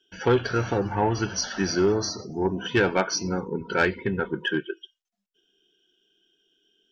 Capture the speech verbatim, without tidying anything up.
Volltreffer im Hause des Friseurs wurden vier Erwachsene und drei Kinder getötet.